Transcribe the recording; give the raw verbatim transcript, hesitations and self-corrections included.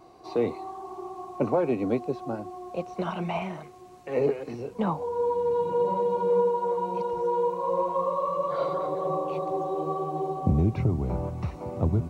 See. And where did you meet this man? It's not a man. Uh, is it? No. It's... It's... NutriWeb, a whipped